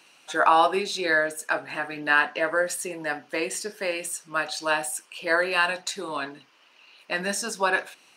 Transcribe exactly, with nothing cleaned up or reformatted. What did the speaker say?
After all these years of having not ever seen them face to face, much less carry on a tune, and this is what it